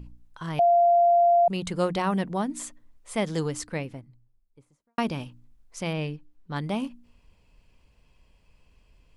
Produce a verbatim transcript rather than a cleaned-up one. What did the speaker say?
I me to go down at once, said Louis Craven. This is Friday. Say, Monday?